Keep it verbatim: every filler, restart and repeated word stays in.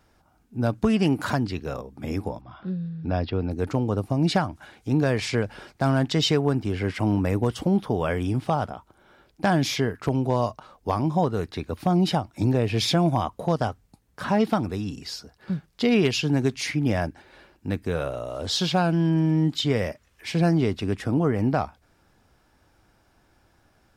那不一定看这个美国嘛，嗯，那就那个中国的方向应该是，当然这些问题是从美国冲突而引发的，但是中国往后的这个方向应该是深化、扩大、开放的意思。嗯，这也是那个去年那个十三届十三届这个全国人大